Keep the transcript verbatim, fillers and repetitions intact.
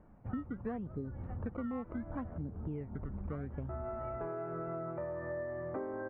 Missus Rumsey took a more compassionate view of the disclosure.